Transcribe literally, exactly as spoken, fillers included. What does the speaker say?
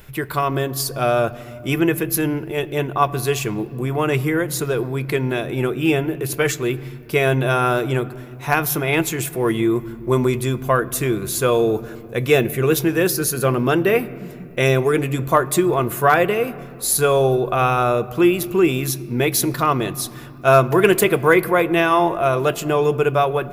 Your comments, uh, even if it's in, in, in opposition, we want to hear it so that we can, uh, you know, Ian especially can, uh, you know, have some answers for you when we do part two. So again, if you're listening to this, this is on a Monday, and we're going to do part two on Friday. So uh, please, please make some comments. Uh, we're going to take a break right now, uh, let you know a little bit about what